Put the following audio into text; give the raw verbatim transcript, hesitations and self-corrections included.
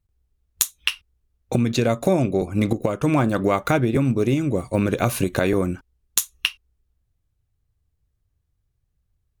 Omugyera Congo nigukwata omwanya gwa kabiri omu buringwa omuri Afrika yoona.